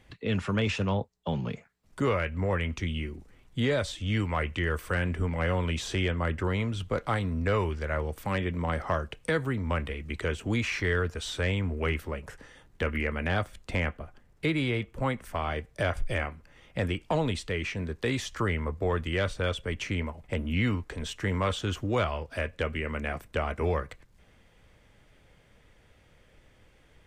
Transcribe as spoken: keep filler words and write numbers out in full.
Informational only. Good morning to you. Yes, you, my dear friend, whom I only see in my dreams, but I know that I will find in my heart every Monday because we share the same wavelength. W M N F Tampa, eighty-eight point five F M, and the only station that they stream aboard the S S Bechimo. And you can stream us as well at W M N F dot org.